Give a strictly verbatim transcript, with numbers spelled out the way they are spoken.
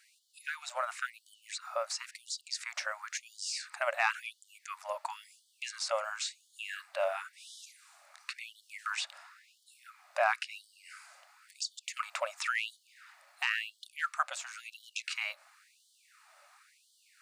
I was one of the founding members of Safe Counseling's Future, which was kind of an ad hoc group of local business owners and uh, community members back in twenty twenty-three. And your purpose was really to educate